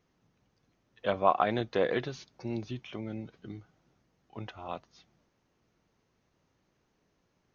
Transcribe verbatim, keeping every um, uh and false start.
Er war eine der ältesten Siedlungen im Unterharz.